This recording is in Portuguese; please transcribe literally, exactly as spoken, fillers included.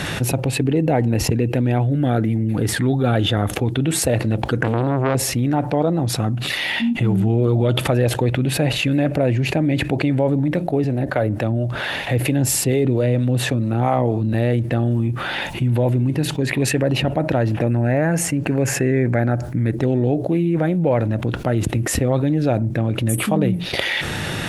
essa possibilidade, né? Se ele também arrumar ali um, esse lugar já for tudo certo, né? Porque eu também não vou assim na tora, não, sabe? Eu Uhum. vou, eu gosto de fazer as coisas tudo certinho, né? Pra justamente, porque envolve muita coisa, né, cara? Então, é financeiro, é emocional, né? Então, envolve muitas coisas que você vai deixar pra trás. Então, não é assim que você vai na- meter o louco e vai embora, né? Pra outro país. Tem que ser organizado. Então, é que nem eu te falei. Sim.